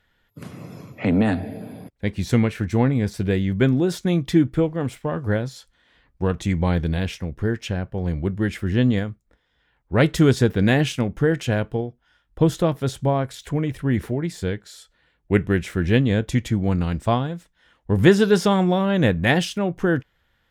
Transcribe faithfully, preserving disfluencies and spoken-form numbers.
Amen. Thank you so much for joining us today. You've been listening to Pilgrim's Progress, brought to you by the National Prayer Chapel in Woodbridge, Virginia. Write to us at the National Prayer Chapel, Post Office Box twenty-three forty-six, Woodbridge, Virginia two two one nine five, or visit us online at National Prayer